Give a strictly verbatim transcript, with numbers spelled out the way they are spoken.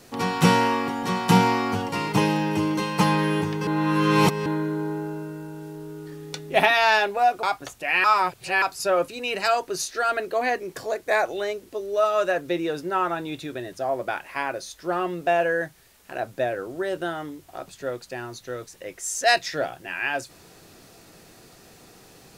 Yeah, and welcome up down shop. So if you need help with strumming, go ahead and click that link below. That video is not on YouTube, and it's all about how to strum better, how to have better rhythm, upstrokes, downstrokes, et cetera. Now, as